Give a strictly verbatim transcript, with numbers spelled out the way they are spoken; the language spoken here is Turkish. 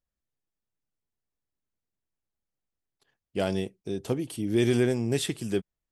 Yani e, tabii ki verilerin ne şekilde